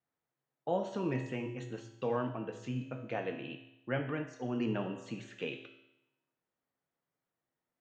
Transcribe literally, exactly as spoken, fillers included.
Also missing is the storm on the Sea of Galilee, Rembrandt's only known seascape.